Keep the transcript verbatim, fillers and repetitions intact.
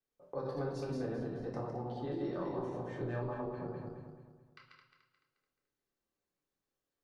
Othman Salem est un banquier et un haut fonctionnaire marocain.